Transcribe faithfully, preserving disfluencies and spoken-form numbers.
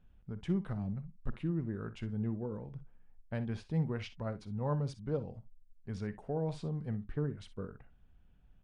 The toucan, peculiar to the New World, and distinguished by its enormous bill, is a quarrelsome, imperious bird.